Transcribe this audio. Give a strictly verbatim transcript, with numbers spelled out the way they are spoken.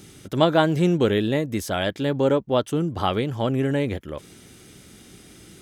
महात्मा गांधीन बरयल्लें दिसाळ्यांतलें बरप वाचून भावेन हो निर्णय घेतलो.